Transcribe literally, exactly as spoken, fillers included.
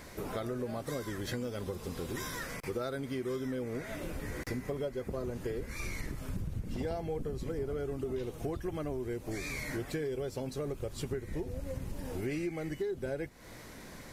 కళ్ళల్లో మాత్రం అది విషంగా కనబడుతుంటుంది. ఉదాహరణకి ఈరోజు మేము సింపుల్ గా చెప్పాలంటే కియా మోటార్స్ లో ఇరవై రెండు వేల కోట్లు మనం రేపు వచ్చే ఇరవై సంవత్సరాలు ఖర్చు పెడుతూ వెయ్యి మందికి డైరెక్ట్